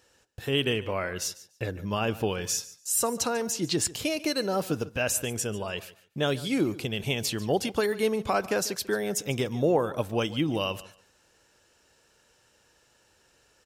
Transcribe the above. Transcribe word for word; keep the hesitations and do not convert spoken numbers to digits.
Payday bars, and my voice. Sometimes you just can't get enough of the best things in life. Now you can enhance your multiplayer gaming podcast experience and get more of what you love